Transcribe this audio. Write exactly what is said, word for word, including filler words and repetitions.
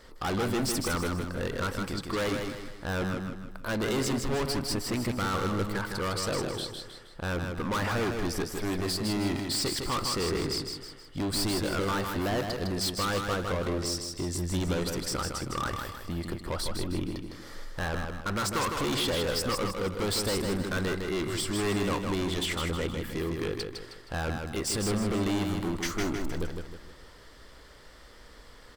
I love Instagram, and, uh, and I think it's great, um, and it is important to think about and look after ourselves. Um, but my hope is that through this new six-part series, you'll see that a life led and inspired by God is, is the most exciting life that you could possibly lead. Um, and that's not a cliche, that's not a, a buzz statement, and it, it's really not me just trying to make you feel good. Um, it's an unbelievable truth and a